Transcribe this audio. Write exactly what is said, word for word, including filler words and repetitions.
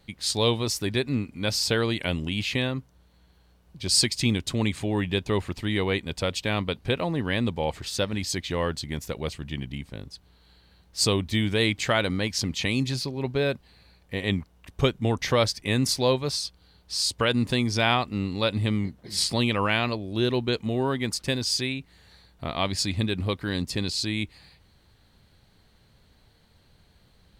Slovis, they didn't necessarily unleash him. Just sixteen of twenty-four. He did throw for three oh eight and a touchdown, but Pitt only ran the ball for seventy-six yards against that West Virginia defense. So do they try to make some changes a little bit and put more trust in Slovis, spreading things out and letting him sling it around a little bit more against Tennessee? Uh, obviously, Hendon Hooker in Tennessee.